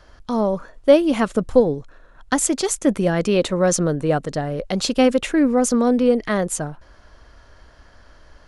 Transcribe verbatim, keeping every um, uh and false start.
Oh, there you have the pull. I suggested the idea to Rosamond the other day, and she gave a true Rosamondian answer.